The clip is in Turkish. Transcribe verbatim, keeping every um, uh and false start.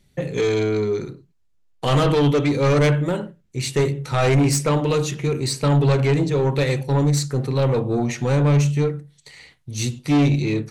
Ee, Anadolu'da bir öğretmen işte tayini İstanbul'a çıkıyor. İstanbul'a gelince orada ekonomik sıkıntılarla boğuşmaya başlıyor. Ciddi e,